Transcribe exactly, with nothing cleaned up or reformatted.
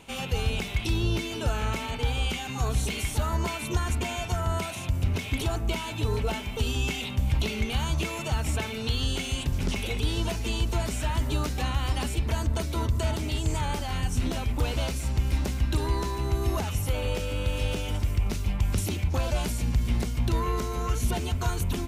Y lo haremos si somos más de dos. Yo te ayudo a ti y me ayudas a mí. Qué divertido es ayudar, así pronto tú terminarás. Lo puedes tú hacer. Si puedes, tu sueño construir.